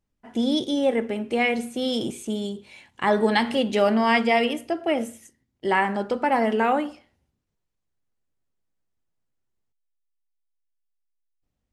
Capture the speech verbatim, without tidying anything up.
ti y de repente a ver si, si alguna que yo no haya visto, pues la anoto para verla hoy.